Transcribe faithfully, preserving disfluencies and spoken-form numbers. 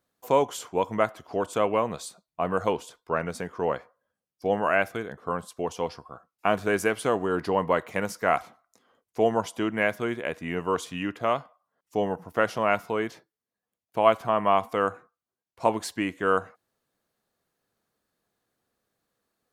Folks, welcome back to Courtside Wellness. I'm your host, Brandon Saint Croix, former athlete and current sports social worker. On today's episode, we are joined by Kenneth Scott, former student athlete at the University of Utah, former professional athlete, five-time author, public speaker,